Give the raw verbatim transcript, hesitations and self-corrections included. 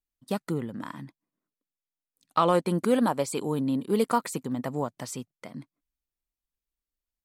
ja kylmään. Aloitin kylmävesiuinnin yli kaksikymmentä vuotta sitten.